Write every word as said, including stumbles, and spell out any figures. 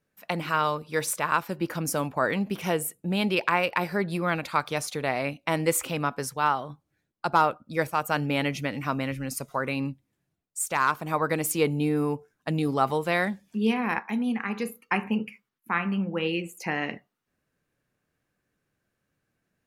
and how your staff have become so important. Because Mandy, I, I heard you were on a talk yesterday, and this came up as well, about your thoughts on management and how management is supporting staff and how we're going to see a new a new level there. Yeah. I mean, I just, I think finding ways to